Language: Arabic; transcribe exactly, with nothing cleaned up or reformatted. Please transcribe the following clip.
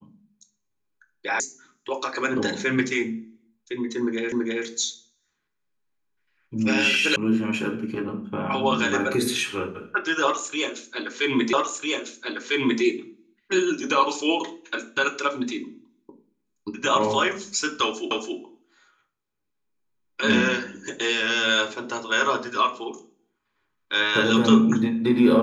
يعني اتوقع كمان انت ألفين ومئتين ألفين ومئتين ميجا هرتز. مش مش قد كده، هو غالبا ما ركزتش في دي دي ار ثلاثة ألفين ومئتين ار ثلاثة ألفين ومئتين، دي دي ار أربعة ثلاثة آلاف ومئتين، دي دي ار خمسة ستة وفوق وفوق. آه آه فانت هتغيرها دي دي ار أربعة. آه لو دي دي ار